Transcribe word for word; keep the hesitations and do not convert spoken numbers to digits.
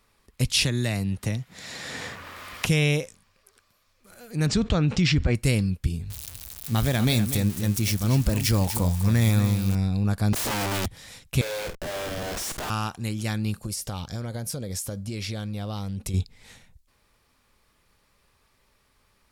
eccellente che innanzitutto anticipa i tempi, ma veramente, ma veramente li anticipa, non per gioco, non è una, una canzone che sta negli anni in cui sta, è una canzone che sta dieci anni avanti.